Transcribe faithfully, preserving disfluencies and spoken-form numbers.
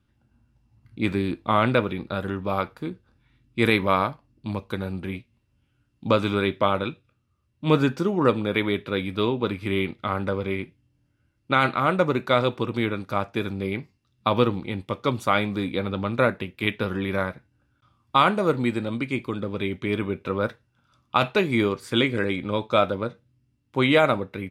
இது ஆண்டவரின் அருள்வாக்கு. இறைவா உமக்கு நன்றி. பதிலுரை பாடல். உமது திருவுளம் நிறைவேற்ற இதோ வருகிறேன் ஆண்டவரே. நான் ஆண்டவருக்காக பொறுமையுடன் காத்திருந்தேன். அவரும் என் பக்கம் சாய்ந்து எனது மன்றாட்டை கேட்டருளினார். ஆண்டவர் மீது நம்பிக்கை கொண்டவரே பேறு பெற்றவர். அத்தகையோர் சிலைகளை நோக்காதவர், பொய்யானவற்றை